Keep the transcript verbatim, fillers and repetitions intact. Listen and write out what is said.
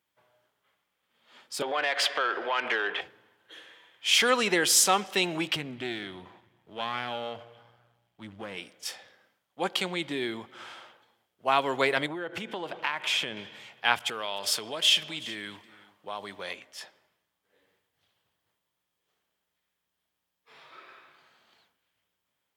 So one expert wondered, surely there's something we can do while we wait. What can we do while we're waiting? I mean, we're a people of action after all, so what should we do while we wait?